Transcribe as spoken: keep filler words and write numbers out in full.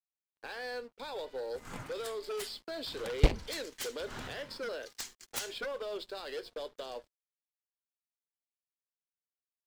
And powerful for those especially intimate. Excellent. I'm sure those targets felt the